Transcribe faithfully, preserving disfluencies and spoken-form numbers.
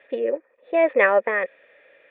to you. Here is now a van.